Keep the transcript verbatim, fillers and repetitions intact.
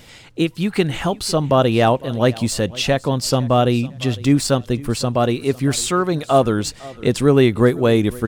If you can help somebody out, and like you said, check on somebody, just do something for somebody. If you're serving others, it's really a great way to